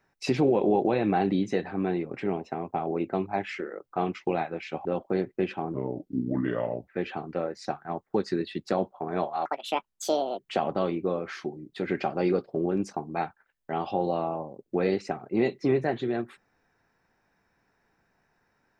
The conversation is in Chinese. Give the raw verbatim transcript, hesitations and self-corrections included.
其实我我我也蛮理解他们有这种想法。我一刚开始刚出来的时候，会非常的无聊，非常的想要迫切的去交朋友啊，或者是去找到一个属于，就是找到一个同温层吧。然后了，我也想，因为因为在这边